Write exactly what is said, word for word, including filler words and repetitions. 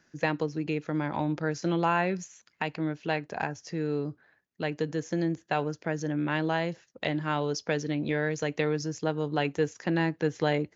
examples we gave from our own personal lives, I can reflect as to like the dissonance that was present in my life and how it was present in yours. Like there was this level of like disconnect, this like